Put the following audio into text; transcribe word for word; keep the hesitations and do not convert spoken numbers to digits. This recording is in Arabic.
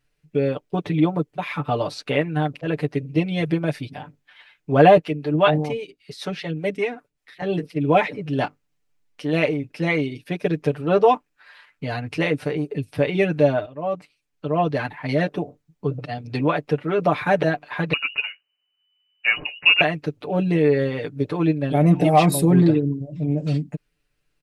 بقوت اليوم بتاعها، خلاص كأنها امتلكت الدنيا بما فيها. ولكن اه. دلوقتي السوشيال ميديا خلت الواحد لا، تلاقي تلاقي فكرة الرضا، يعني تلاقي الفقير, الفقير ده راضي، راضي عن حياته. قدام دلوقتي الرضا حاجة حاجة انت تقول لي، بتقول ان يعني انت دي مش عاوز تقول لي موجودة. ان ان